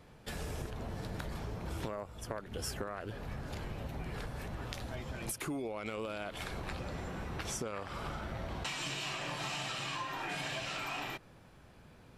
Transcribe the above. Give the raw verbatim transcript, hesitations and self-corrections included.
Well, it's hard to describe. It's cool, I know that. So